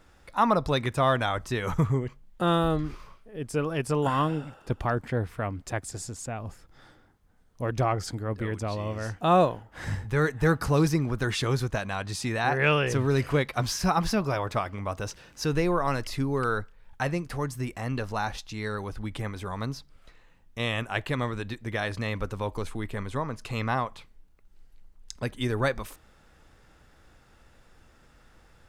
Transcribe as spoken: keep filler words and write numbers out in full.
I'm gonna play guitar now too. um, it's a it's a long departure from Texas's South, or Dogs Can Grow Beards oh, All Over. Oh, they're they're closing with their shows with that now. Did you see that? Really? So really quick, I'm so I'm so glad we're talking about this. So they were on a tour, I think towards the end of last year with We Came as Romans, and I can't remember the the guy's name, but the vocalist for We Came as Romans came out like either right before.